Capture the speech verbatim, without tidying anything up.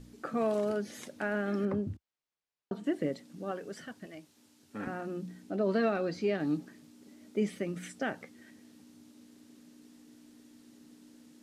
because um, I was vivid while it was happening. Hmm. Um, and although I was young, these things stuck.